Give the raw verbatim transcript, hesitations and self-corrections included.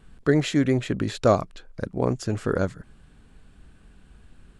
Spring shooting should be stopped at once and forever.